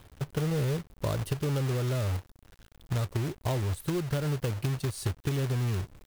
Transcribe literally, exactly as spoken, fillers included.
మాత్రమే బాధ్యత ఉన్నందువల్ల నాకు ఆ వస్తువు ధరను తగ్గించే శక్తి లేదని